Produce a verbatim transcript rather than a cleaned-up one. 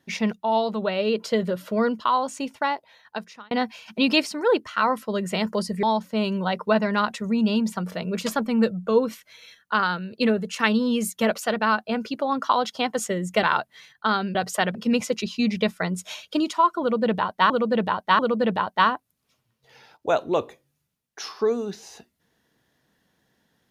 all the way to the foreign policy threat of China. And you gave some really powerful examples of your small thing, like whether or not to rename something, which is something that both, um, you know, the Chinese get upset about and people on college campuses get out um, upset about. It can make such a huge difference. Can you talk a little bit about that, a little bit about that, a little bit about that? Well, look, truth